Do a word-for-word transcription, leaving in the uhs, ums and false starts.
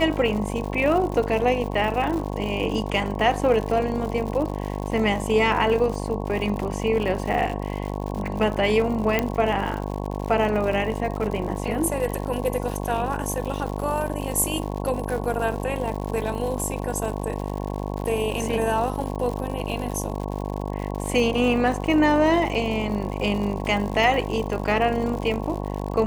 Al principio tocar la guitarra eh, y cantar sobre todo al mismo tiempo se me hacía algo súper imposible, o sea, batallé un buen para, para lograr esa coordinación. En serio, como que te costaba hacer los acordes y así, como que acordarte de la, de la música, o sea, te, te enredabas sí. un poco en, en eso. Sí, más que nada en, en cantar y tocar al mismo tiempo, como